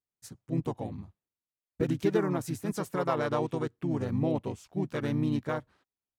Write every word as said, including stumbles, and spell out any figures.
punto com. Per richiedere un'assistenza stradale ad autovetture, moto, scooter e minicar